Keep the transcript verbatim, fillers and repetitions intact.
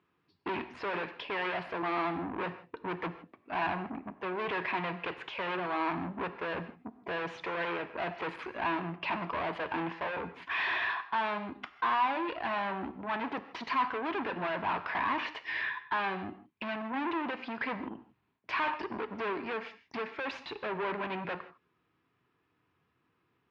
sort of carry us along with with the um, the reader kind of gets carried along with the the story of, of this um, chemical as it unfolds. Um, I um, wanted to, to talk a little bit more about craft, um, and wondered if you could talk to the, your your first award-winning book,